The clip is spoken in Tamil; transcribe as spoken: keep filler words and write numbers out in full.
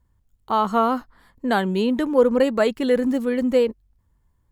ஆஹா, நான் மீண்டும் ஒருமுறை பைக்கிலிருந்து விழுந்தேன்.